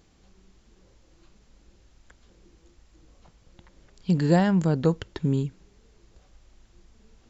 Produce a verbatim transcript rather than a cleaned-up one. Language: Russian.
играем в адопт ми